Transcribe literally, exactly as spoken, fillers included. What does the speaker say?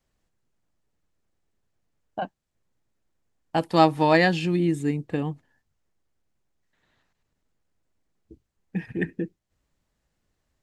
A tua avó é a juíza, então.